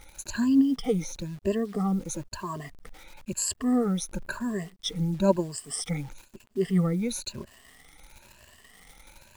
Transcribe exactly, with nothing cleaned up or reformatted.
Its tiny taste of bitter gum is a tonic. It spurs the courage and doubles the strength, if you are used to it.